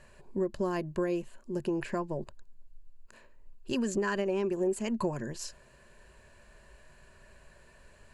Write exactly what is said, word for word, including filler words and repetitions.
replied Braith, looking troubled. He was not at ambulance headquarters.